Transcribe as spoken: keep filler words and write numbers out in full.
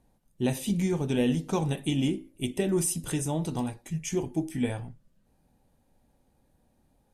La figure de la licorne ailée est elle aussi présente dans la culture populaire.